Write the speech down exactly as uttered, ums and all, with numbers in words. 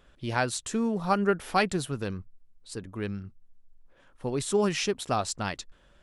"He has two hundred fighters with him," said Grim, "for we saw his ships last night.